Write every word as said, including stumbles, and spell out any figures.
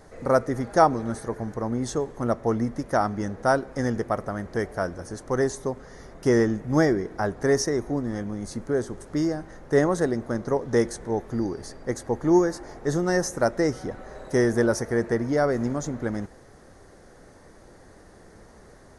Ratificamos nuestro compromiso con la política ambiental en el departamento de Caldas. Es por esto que del nueve al trece de junio en el municipio de Sucupía tenemos el encuentro de Expo Clubes. Expo Clubes es una estrategia que desde la Secretaría venimos implementando